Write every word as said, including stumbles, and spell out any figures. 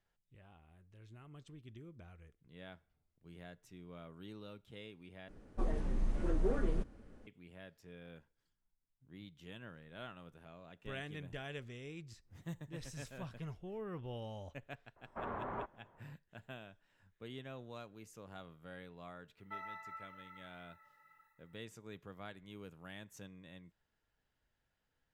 Yeah, there's not much we could do about it. Yeah, we had to uh, relocate. We had we had to regenerate. I don't know what the hell. I can't. Brandon keep died of AIDS. This is fucking horrible. But you know what? We still have a very large commitment to coming, uh, basically providing you with rants and and.